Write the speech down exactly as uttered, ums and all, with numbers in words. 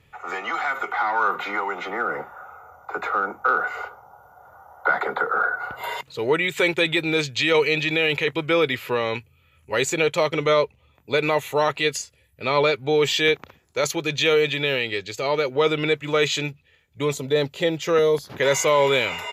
then you have the power of geoengineering to turn Earth back into Earth. So where do you think they're getting this geoengineering capability from? Why are you sitting there talking about letting off rockets and all that bullshit? That's what the geoengineering is. Just all that weather manipulation, doing some damn chemtrails. Okay, that's all them.